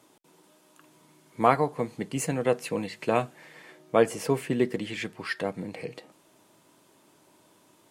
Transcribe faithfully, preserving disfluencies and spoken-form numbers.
Margot kommt mit dieser Notation nicht klar, weil sie so viele griechische Buchstaben enthält.